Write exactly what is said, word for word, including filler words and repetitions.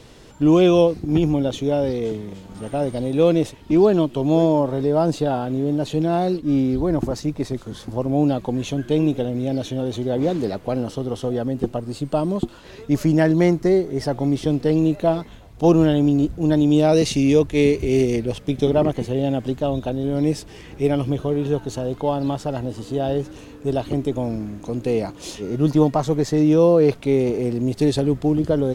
luego mismo en la ciudad de, de acá, de Canelones, y bueno, tomó relevancia a nivel nacional y bueno, fue así que se, se formó una comisión técnica en la Unidad Nacional de Seguridad Vial, de la cual nosotros obviamente participamos, y finalmente esa comisión técnica por unanimidad decidió que eh, los pictogramas que se habían aplicado en Canelones eran los mejores, los que se adecuaban más a las necesidades de la gente con, con T E A. El último paso que se dio es que el Ministerio de Salud Pública lo